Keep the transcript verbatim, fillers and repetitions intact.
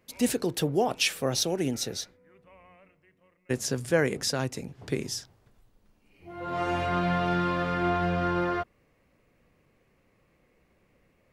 It's difficult to watch for us audiences. It's a very exciting piece.